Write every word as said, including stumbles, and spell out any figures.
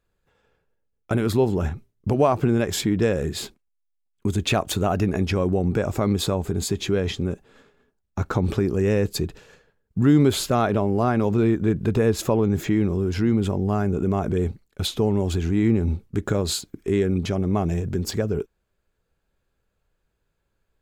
And it was lovely. But what happened in the next few days was a chapter that I didn't enjoy one bit. I found myself in a situation that I completely hated. Rumours started online over the, the, the days following the funeral. There was rumours online that there might be a Stone Roses reunion because Ian, John and Manny had been together.